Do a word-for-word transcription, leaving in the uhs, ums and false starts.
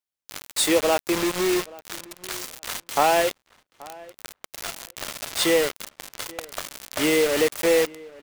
sur la féminine. Aïe, check, yeah, elle est faite.